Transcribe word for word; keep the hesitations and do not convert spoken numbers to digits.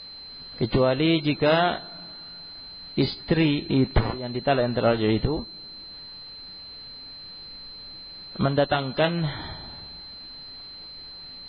kecuali jika istri itu yang ditalak yang terraja itu mendatangkan